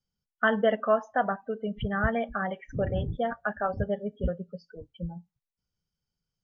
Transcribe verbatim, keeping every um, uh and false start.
Albert Costa ha battuto in finale Alex Corretja a causa del ritiro di quest'ultimo.